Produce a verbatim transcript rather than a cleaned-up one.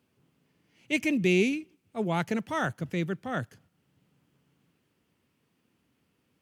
It can be a walk in a park, a favorite park.